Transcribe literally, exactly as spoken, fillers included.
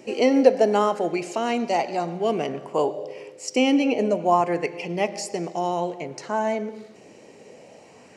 At the end of the novel, we find that young woman, quote, standing in the water that connects them all in time